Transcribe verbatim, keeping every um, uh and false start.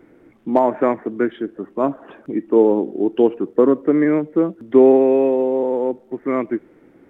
Мал шанса беше с нас и то от още от първата минута до последната